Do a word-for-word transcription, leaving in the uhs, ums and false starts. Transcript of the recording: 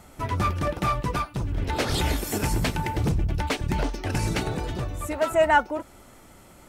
Shiv Sena